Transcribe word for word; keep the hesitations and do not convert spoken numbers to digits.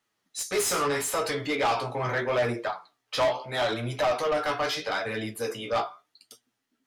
Spesso non è stato impiegato con regolarità, ciò ne ha limitato la capacità realizzativa.